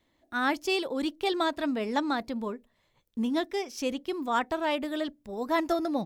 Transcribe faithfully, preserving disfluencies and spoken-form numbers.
ആഴ്ചയിൽ ഒരിക്കൽ മാത്രം വെള്ളം മാറ്റുമ്പോൾ നിങ്ങൾക്ക് ശരിക്കും വാട്ടർ റൈഡുകളിൽ പോകാൻ തോന്നുമോ?